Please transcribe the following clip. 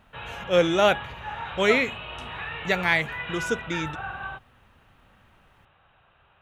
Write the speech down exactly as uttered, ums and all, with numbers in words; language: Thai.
เออเลิศโอ้ยยังไงรู้สึกดี